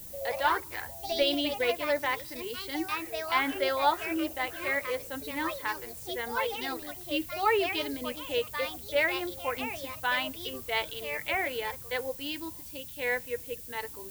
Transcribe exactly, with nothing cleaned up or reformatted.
adopt us. They need regular vaccination, and they will also need vet care if something else happens to them, like an illness. Before you get a mini pig, it's very important to find a vet in your area that will be able to take care of your pig's medical needs.